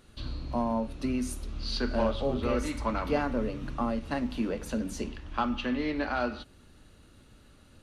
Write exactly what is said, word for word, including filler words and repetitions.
of this uh, August gathering. I thank you, Excellency. همچنین از